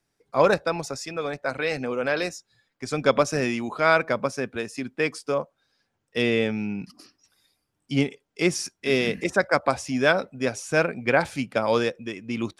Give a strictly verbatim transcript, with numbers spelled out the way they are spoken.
ahora estamos haciendo con estas redes neuronales que son capaces de dibujar, capaces de predecir texto. Eh, y es eh, esa capacidad de hacer gráfica o de, de, de ilustrar